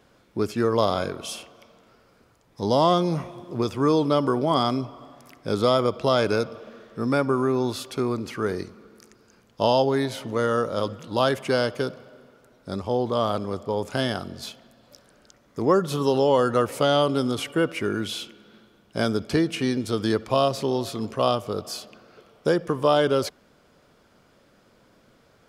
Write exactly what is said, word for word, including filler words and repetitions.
with your lives. Along with rule number one, as I've applied it, remember rules two and three. Always wear a life jacket and hold on with both hands. The words of the Lord are found in the Scriptures, and the teachings of the apostles and prophets. They provide us